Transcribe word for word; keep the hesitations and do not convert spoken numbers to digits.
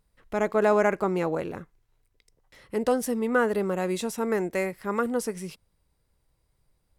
para colaborar con mi abuela. Entonces mi madre, maravillosamente, jamás nos exigió